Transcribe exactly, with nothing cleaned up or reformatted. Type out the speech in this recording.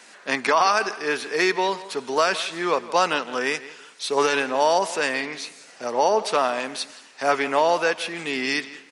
And God is able to bless you abundantly, so that in all things, at all times, having all that you need,